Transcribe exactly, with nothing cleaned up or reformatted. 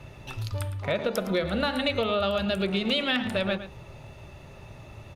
Kayak tetap gue menang ini kalau lawannya begini mah, temet.